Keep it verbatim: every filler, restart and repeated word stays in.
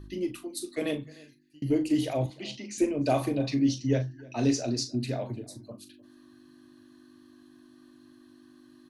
Dinge tun zu können, die wirklich auch wichtig sind und dafür natürlich dir alles, alles Gute auch in der Zukunft.